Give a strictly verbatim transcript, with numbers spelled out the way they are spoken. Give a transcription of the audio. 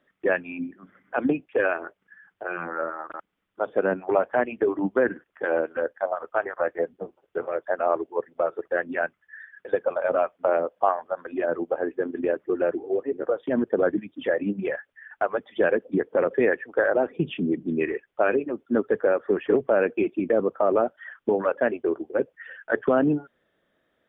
يعني ئەمریکا مثلا وڵاتانی دەوروبەر کە لە کەماڵەکانی ڕاگەیاندنەوەکان ئاڵوگۆڕی بازرگانیان لەگەڵ عێراق بە پانزە ملیار و بە هەژدە ملیار دۆلار و ئەوەی لە ڕاستیان تەبادلی تیجاری نییە، ئەمە تجارەت یەکتەرەفەیە، چونکە عێراق هیچی نییە بینێرێ، پارەی نەوتەکە فرۆشە و پارەکەیەتیدا بە کاڵا بە وڵاتانی دەوروبەر ئەتوانین